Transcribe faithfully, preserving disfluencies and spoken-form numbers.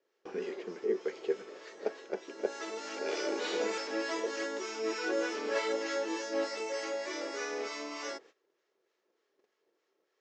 You can be wicked.